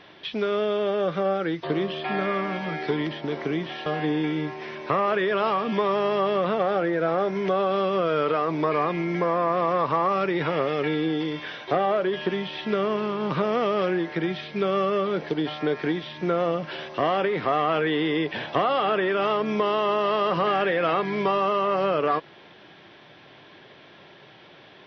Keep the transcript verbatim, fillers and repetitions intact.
Krishna, Hare Krishna, Krishna Krishna, Hare Rama, Hare Rama, Rama Rama, Hare Hare, Hare Krishna, Hare Krishna, Krishna Krishna, Hare Hare, Hare Rama, Hare Rama, Rama.